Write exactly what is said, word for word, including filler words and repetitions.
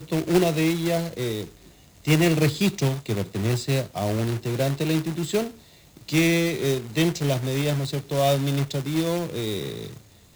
Una de ellas eh, tiene el registro que pertenece a un integrante de la institución que eh, dentro de las medidas, ¿no es cierto?, administrativas, eh,